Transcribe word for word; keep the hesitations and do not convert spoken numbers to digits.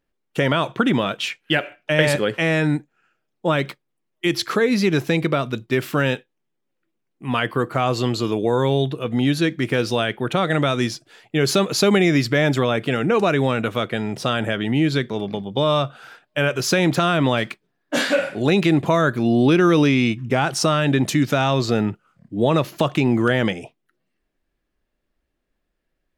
came out pretty much. Yep, and, basically. And like, it's crazy to think about the different microcosms of the world of music, because like we're talking about these, you know, some so many of these bands were like, you know, nobody wanted to fucking sign heavy music, blah, blah, blah, blah, blah. And at the same time, like Linkin Park literally got signed in two thousand, won a fucking Grammy.